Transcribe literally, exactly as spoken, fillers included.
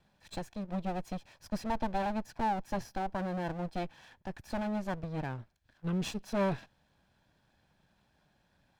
v Českých Budějovicích. Zkusíme to biologickou cestou, pane Nermuti, tak co na ně zabírá? Na mšice